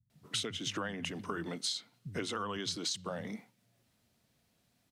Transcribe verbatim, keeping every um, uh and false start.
such as drainage improvements, as early as this spring.